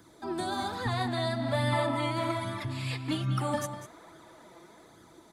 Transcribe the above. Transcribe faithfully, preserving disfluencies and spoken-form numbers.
너 하나만을 믿고